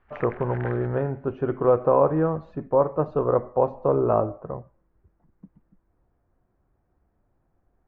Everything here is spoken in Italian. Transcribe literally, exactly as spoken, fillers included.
con un movimento circolatorio si porta sovrapposto all'altro.